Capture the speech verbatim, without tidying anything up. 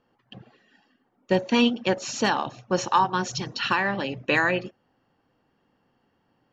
The thing itself was almost entirely buried